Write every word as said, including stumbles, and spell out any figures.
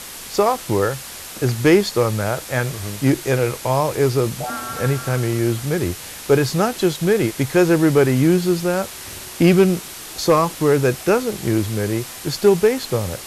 Software is based on that, and mm-hmm. you, and it all is a anytime you use MIDI. But it's not just MIDI. Because everybody uses that, even software that doesn't use MIDI is still based on it.